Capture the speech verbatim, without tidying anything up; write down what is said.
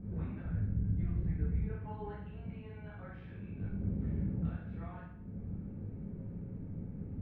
you'll see the beautiful Indian Ocean. That's right.